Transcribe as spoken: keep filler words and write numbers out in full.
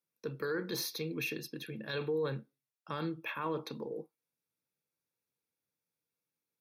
The bird distinguishes between edible and unpalatable.